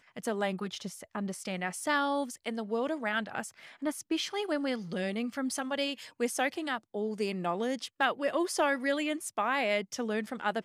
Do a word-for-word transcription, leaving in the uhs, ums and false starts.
It's a language to understand ourselves and the world around us. And especially when we're learning from somebody, we're soaking up all their knowledge, but we're also really inspired to learn from other